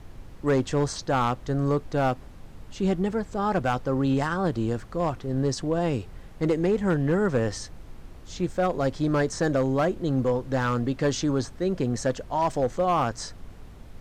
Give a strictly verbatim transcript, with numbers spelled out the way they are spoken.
Rachel stopped and looked up. She had never thought about the reality of God in this way, and it made her nervous. She felt like he might send a lightning bolt down because she was thinking such awful thoughts.